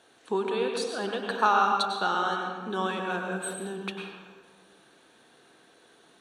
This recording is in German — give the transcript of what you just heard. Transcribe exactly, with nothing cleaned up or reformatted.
Wurde jetzt eine Kartbahn neu eröffnet.